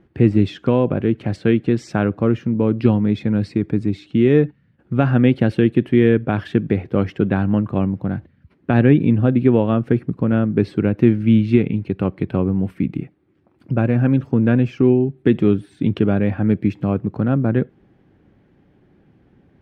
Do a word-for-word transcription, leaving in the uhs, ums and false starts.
پزشکا، برای کسایی که سر و کارشون با جامعه شناسی پزشکیه و همه کسایی که توی بخش بهداشت و درمان کار میکنن. برای اینها دیگه واقعا فکر میکنم به صورت ویژه این کتاب کتاب مفیدیه. برای همین خوندنش رو به جز اینکه برای همه پیشنهاد میکنم، برای